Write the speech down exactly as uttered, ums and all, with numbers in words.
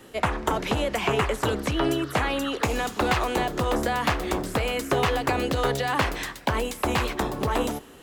Up here the haters look teeny tiny. Pin up girl on that poster. Say it so like I'm Doja. Icy, white.